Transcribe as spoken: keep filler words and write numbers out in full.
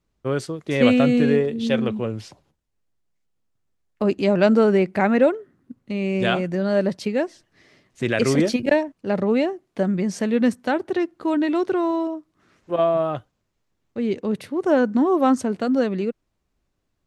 Todo eso tiene bastante de Sherlock Sí. Holmes. Oy, y hablando de Cameron, eh, ¿Ya? de una de las chicas, Sí, la esa rubia. chica, la rubia, también salió en Star Trek con el otro. Guau. Oye, oh chuta, no, van saltando de película.